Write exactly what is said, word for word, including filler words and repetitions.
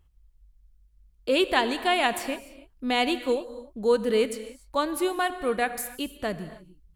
এই তালিকায় আছে ম্যারিকো, গোদরেজ, কনজ্যুমার প্রোডাক্টস ইত্যাদি।